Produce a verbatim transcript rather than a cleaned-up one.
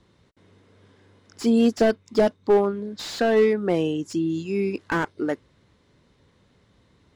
資質一般，雖未至於壓力